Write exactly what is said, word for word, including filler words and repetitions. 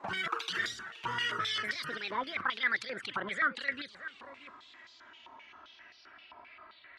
Здравствуйте, мои дорогие, программа «Крымский пармезан» традиция.